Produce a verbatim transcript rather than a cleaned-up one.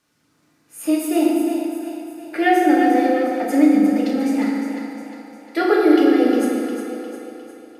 先生、クラスの課題を集めて持ってきました。どこに置けばいいですか？